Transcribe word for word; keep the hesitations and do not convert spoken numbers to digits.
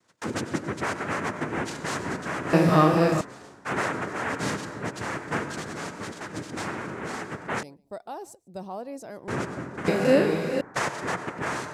For us, the holidays aren't really